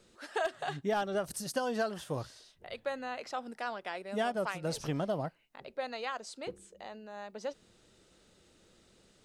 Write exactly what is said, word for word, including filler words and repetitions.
Ja, nou, stel jezelf eens voor. Ja, ik, ben, uh, ik zal van de camera kijken. Ja, dat, dat is prima, dat mag. Ja, ik ben uh, Jade Smit en uh, ik ben zes...